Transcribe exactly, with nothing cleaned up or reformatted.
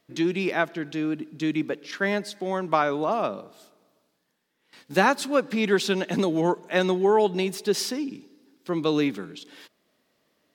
duty after duty, but transformed by love. That's what Peterson and the, wor- and the world needs to see from believers.